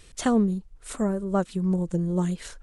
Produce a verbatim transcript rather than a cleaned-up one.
Tell me, for I love you more than life.